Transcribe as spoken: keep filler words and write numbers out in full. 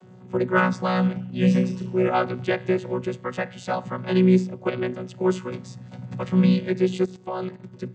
For the Grand Slam, use it to clear out objectives or just protect yourself from enemies, equipment, and score screens. But for me, it is just fun to